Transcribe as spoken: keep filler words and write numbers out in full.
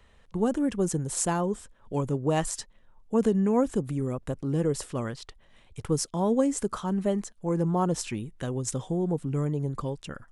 Whether it was in the south or the west or the north of Europe that letters flourished, it was always the convent or the monastery that was the home of learning and culture.